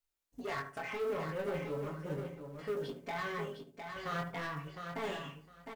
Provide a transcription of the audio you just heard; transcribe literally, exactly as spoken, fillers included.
อยากจะให้น้องได้เรียนรู้ก็คือเธอผิดได้พลาดได้แต่